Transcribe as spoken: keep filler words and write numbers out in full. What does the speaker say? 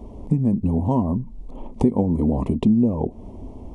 They meant no harm. They only wanted to know.